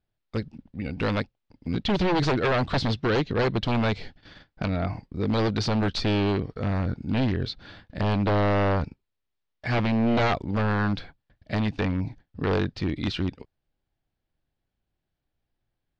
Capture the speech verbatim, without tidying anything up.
like you know during like two or three weeks like, around Christmas break, right between like I don't know the middle of December to uh, New Year's, and uh, having not learned anything related to Easter.